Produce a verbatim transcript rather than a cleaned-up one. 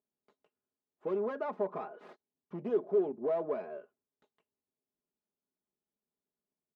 For the weather forecast, today cold well well.